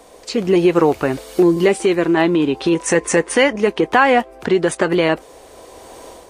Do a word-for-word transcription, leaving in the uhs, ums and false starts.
Ч для Европы, У для Северной Америки и Ц Ц Ц для Китая, предоставляя